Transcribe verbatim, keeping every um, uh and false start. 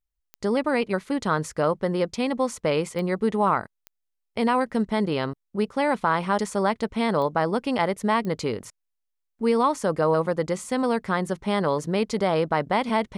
Deliberate your futon scope and the obtainable space in your boudoir. In our compendium, we clarify how to select a panel by looking at its magnitudes. We'll also go over the dissimilar kinds of panels made today by Bedhead